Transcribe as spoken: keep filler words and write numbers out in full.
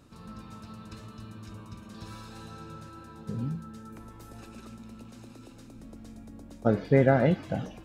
¿Cuál será esta?